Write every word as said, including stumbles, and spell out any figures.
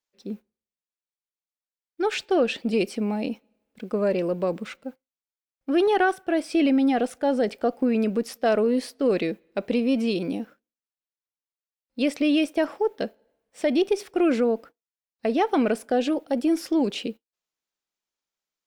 «Ну что ж, дети мои», – проговорила бабушка, – «вы не раз просили меня рассказать какую-нибудь старую историю о привидениях. Если есть охота, садитесь в кружок, а я вам расскажу один случай».